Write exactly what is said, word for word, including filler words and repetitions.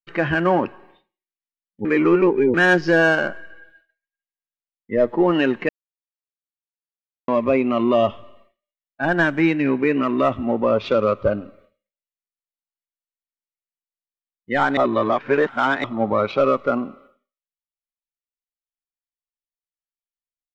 الكهنوت ماذا يكون الكهنوت وبين الله؟ أنا بيني وبين الله مباشرة، يعني الله لا فرق عنه مباشرة.